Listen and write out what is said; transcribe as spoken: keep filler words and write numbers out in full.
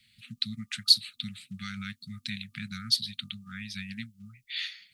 futuro, Trunks do futuro vai lá e corta ele em pedaços e tudo mais, aí ele morre.